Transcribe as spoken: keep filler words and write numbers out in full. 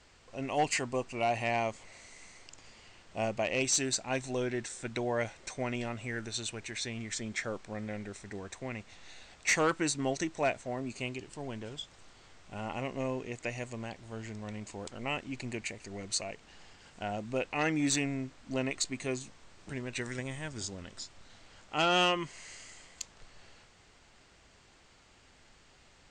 an Ultrabook that I have uh, by Asus. I've loaded Fedora twenty on here. This is what you're seeing. You're seeing Chirp run under Fedora twenty. Chirp is multi-platform. You can get it for Windows. Uh, I don't know if they have a Mac version running for it or not. You can go check their website. Uh, but I'm using Linux because pretty much everything I have is Linux. Um...